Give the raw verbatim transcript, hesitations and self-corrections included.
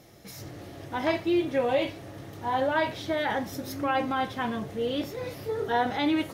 I hope you enjoyed. Uh, like, share and subscribe my channel please. Um, any